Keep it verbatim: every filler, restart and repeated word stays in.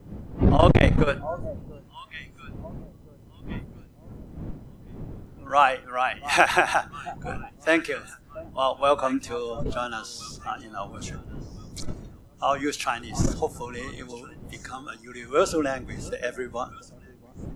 Okay, good. Okay, good. Okay, good. Okay, good. Right, right. Good. Thank you. Well, welcome to join us uh, in our workshop. I'll use Chinese. Hopefully, it will become a universal language that everyone